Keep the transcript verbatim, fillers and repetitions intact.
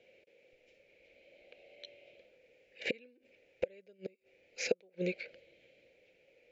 фильм преданный садовник